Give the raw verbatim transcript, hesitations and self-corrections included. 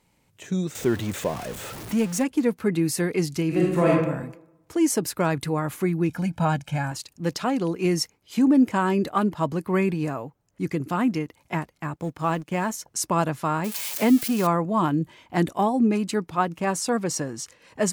two thirty-five. The executive producer is David Freudberg. Please subscribe to our free weekly podcast. The title is Humankind on Public Radio. You can find it at Apple Podcasts, Spotify, N P R One, and all major podcast services, as